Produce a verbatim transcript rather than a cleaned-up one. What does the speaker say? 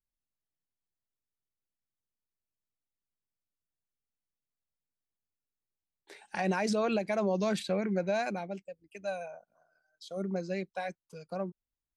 انا عايز اقول لك، انا موضوع الشاورما ده انا عملت قبل كده شاورما زي بتاعه كرم